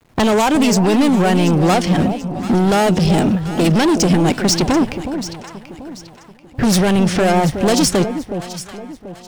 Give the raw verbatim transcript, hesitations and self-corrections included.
And a lot of these women running love him, love him, gave money to him, like Christy Peck, who's running for a legislature.